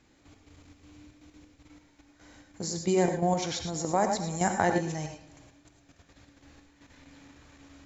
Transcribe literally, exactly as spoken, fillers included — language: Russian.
сбер можешь называть меня ариной